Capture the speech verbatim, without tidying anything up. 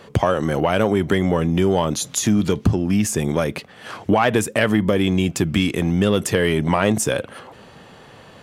department? Why don't we bring more nuance to the policing? Like, why does everybody need to be in military mindset?